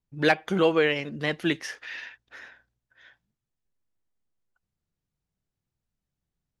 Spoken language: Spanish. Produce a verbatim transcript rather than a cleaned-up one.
Black Clover en Netflix.